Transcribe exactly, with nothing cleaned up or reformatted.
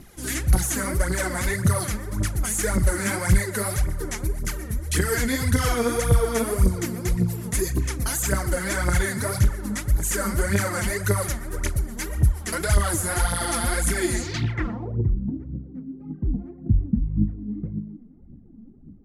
Asiamba ni amaninka, asiamba ni amaninka, keninka. Asiamba ni amaninka, asiamba ni amaninka. Madama say.